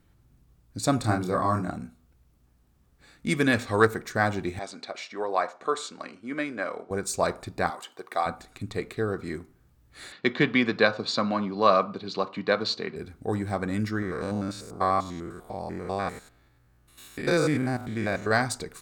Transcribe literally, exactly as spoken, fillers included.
And sometimes there are none. Even if horrific tragedy hasn't touched your life personally, you may know what it's like to doubt that God can take care of you. It could be the death of someone you loved that has left you devastated, or you have an injury or illness that robs you of all your life. It doesn't even have to be that drastic